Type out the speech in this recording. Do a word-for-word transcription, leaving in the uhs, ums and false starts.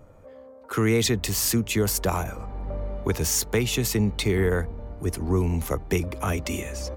Created to suit your style, with a spacious interior with room for big ideas.